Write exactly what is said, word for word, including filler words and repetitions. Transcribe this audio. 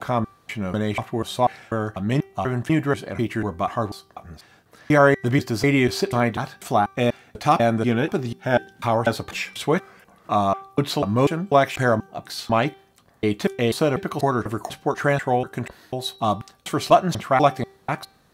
combination of software, software, a menu, of features, and features were but hardware buttons. The area the beast is eighty six nine flat and the top and the unit of the head power has a push switch, uh, would select motion, selection, paramux, mic, a tip, a set of typical quarter of sport controller controls, uh, for buttons, selecting